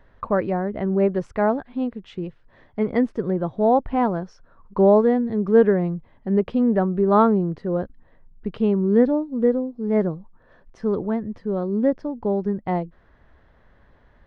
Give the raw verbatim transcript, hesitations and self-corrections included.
courtyard and waved a scarlet handkerchief, and instantly the whole palace, golden and glittering, and the kingdom belonging to it, became little, little, little, till it went into a little golden egg.